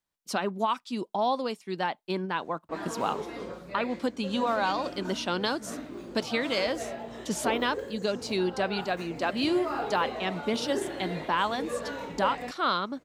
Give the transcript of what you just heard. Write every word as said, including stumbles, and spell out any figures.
So I walk you all the way through that in that workbook as well. I will put the U R L in the show notes, but here it is. To sign up, you go to w w w dot ambitious and balanced dot com